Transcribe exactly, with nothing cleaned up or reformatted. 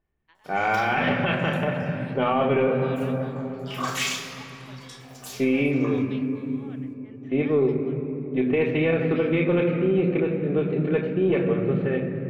Ah, no, pero sí, mejor. sí, pues, y ustedes se llevan súper bien con los chiquillos, que los- entre las chiquillas, pues entonces.